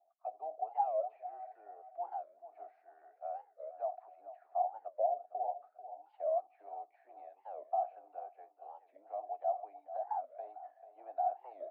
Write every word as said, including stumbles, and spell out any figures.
很多国家其实是不能就是呃让普京去访问的，包括你想就去年的发生的这个金砖国家会议在南非，因为南非也